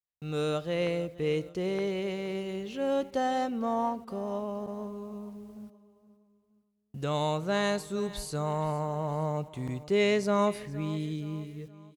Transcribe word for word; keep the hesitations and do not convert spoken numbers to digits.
me répéter je t'aime encore. Dans un soupçon tu t'es enfui,